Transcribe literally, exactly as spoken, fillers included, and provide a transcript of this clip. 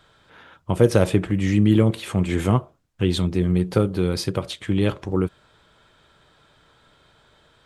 En fait, ça a fait plus de huit mille ans qu'ils font du vin. Et ils ont des méthodes assez particulières pour le